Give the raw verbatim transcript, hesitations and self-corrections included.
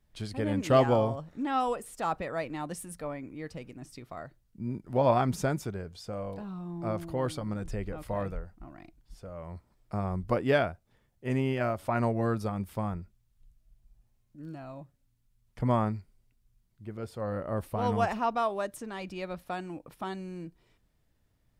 just get in trouble. Yell. No, stop it right now. This is going, you're taking this too far. N well, I'm sensitive, so oh. uh, of course I'm going to take it okay. farther. All right. So, um, but yeah, any uh, final words on fun? No. Come on. Give us our, our final. Well, what, how about what's an idea of a fun, fun